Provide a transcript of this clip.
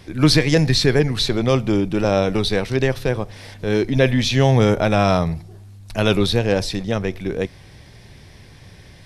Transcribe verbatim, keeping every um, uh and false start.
Lozérienne des Cévennes ou Cévenol de, de la Lozère. Je vais d'ailleurs faire euh, une allusion euh, à, la, à la Lozère et à ses liens avec le... Avec